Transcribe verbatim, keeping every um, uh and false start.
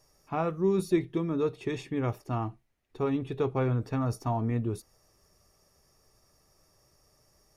هر روز یک دو مداد کش میرفتم تا اینکه تا پایان ترم از تمامی دوست